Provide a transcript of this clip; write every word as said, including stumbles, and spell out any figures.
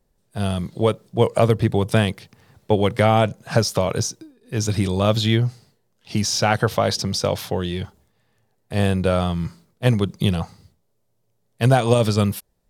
um, what what other people would think. But what God has thought is is that He loves you. He sacrificed Himself for you, and um, and would you know, and that love is un,